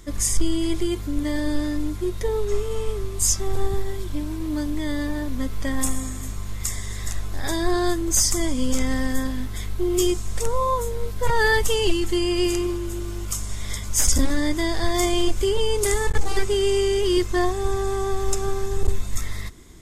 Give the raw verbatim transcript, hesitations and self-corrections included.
Pagsilip ng bituin sa iyong mga mata, ang saya nitong pag-ibig. Sana ay di na mag-iba.